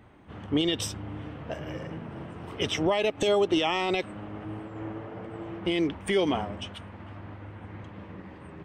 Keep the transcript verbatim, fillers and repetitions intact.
I mean, it's uh, it's right up there with the Ioniq in fuel mileage.